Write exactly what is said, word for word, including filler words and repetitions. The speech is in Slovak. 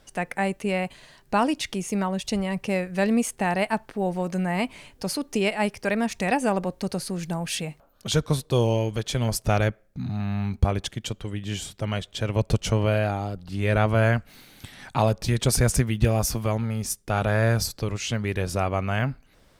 tak aj tie paličky si mal ešte nejaké veľmi staré a pôvodné. To sú tie aj, ktoré máš teraz, alebo toto sú už novšie? Všetko sú to väčšinou staré mm, paličky, čo tu vidíš, sú tam aj červotočové a dieravé. Ale tie, čo si asi videla, sú veľmi staré, sú to ručne vyrezávané.